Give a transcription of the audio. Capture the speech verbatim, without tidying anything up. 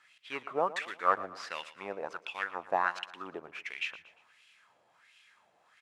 He had grown to regard himself merely as a part of a vast blue demonstration.